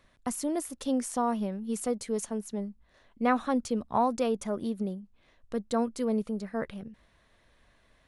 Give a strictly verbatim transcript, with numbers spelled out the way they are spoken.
As soon as the king saw him, he said to his huntsman, "Now hunt him all day till evening, but don't do anything to hurt him."